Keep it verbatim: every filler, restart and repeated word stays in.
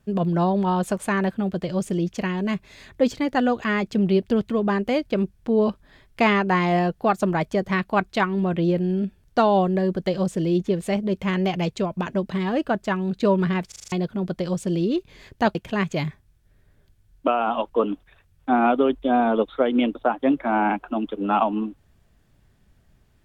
បំណងមកសិក្សានៅក្នុងប្រទេសអូស្ត្រាលីច្រើនណាស់ដូច្នេះតើលោកអាចជម្រាបត្រួសត្រាសបានទេចំពោះការដែលគាត់សម្រេចចិត្តថាគាត់ចង់មករៀនតនៅប្រទេសអូស្ត្រាលីជាពិសេសដោយថាអ្នកដែលជាប់បាក់ឌុបហើយគាត់ចង់ចូលមហាវិទ្យាល័យនៅក្នុងប្រទេសអូស្ត្រាលីតើគេខ្លះចា៎បាទអរគុណអឺដូចលោកស្រីមានប្រសាសន៍អញ្ចឹងថាក្នុងចំណោម